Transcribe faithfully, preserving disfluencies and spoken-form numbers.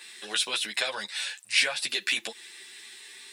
We're supposed to be covering just to get people